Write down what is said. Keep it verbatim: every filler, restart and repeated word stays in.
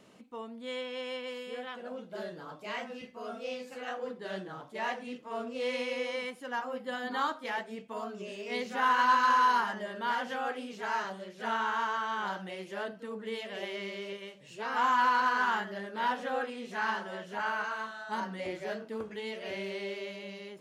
Pommier, sur la route de Nantes, il y a dix pommiers, sur la route de Nantes, il y a dix pommiers, sur la route de Nantes, il y a dix pommiers. Et Jeanne, ma jolie Jeanne, jamais je ne t'oublierai. Jeanne, ma jolie Jeanne, jamais je ne t'oublierai.